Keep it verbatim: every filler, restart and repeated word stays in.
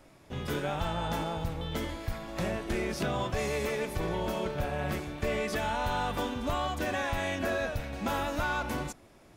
Het is alweer voorbij, deze avond loopt ten einde, maar laat ons